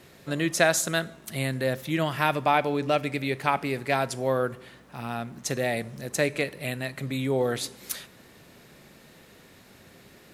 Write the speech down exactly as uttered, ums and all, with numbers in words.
The New Testament, and if you don't have a Bible, we'd love to give you a copy of God's Word um, today. Take it, and it can be yours.